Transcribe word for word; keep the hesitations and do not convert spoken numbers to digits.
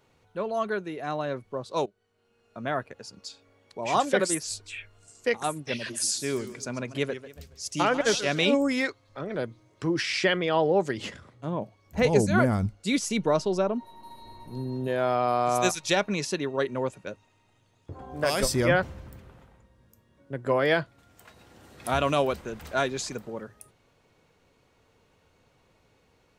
No longer the ally of Brussels. Oh, America isn't. Well, I'm gonna be. Fix I'm gonna be sued because I'm gonna give it Steve I'm gonna Buscemi. Sue you. I'm gonna Buscemi all over you. Oh. Hey, oh, is there? Man. A, do you see Brussels, Adam? No. There's a Japanese city right north of it. Nagoya? Oh, I see him. Nagoya? I don't know what the... I just see the border.